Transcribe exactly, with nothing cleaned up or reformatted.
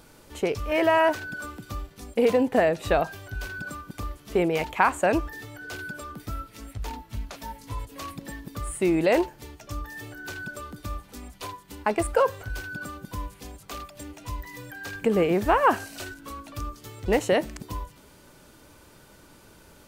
sé ile éiad an taobh seo. Bhí mé a casan, súlan, agus cup. Gléamh bha. Nise.